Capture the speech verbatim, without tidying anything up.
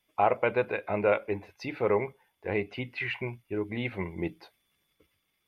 arbeitete an der Entzifferung der hethitischen Hieroglyphen mit.